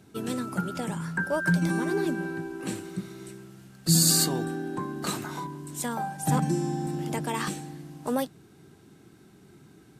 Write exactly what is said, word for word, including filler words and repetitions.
夢なんか見たら怖くてたまらないもん。そうかな。そうそう、だから思いっ